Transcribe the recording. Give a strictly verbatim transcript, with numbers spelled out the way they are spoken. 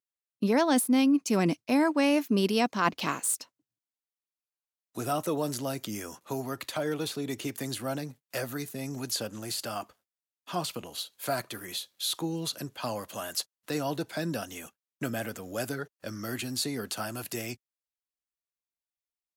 You're listening to an Airwave Media Podcast. Without the ones like you, who work tirelessly to keep things running, everything would suddenly stop. Hospitals, factories, schools, and power plants, they all depend on you. No matter the weather, emergency, or time of day,